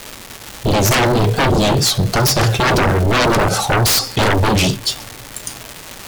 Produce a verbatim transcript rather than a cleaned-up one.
Les armées alliées sont encerclées dans le nord de la France et en Belgique.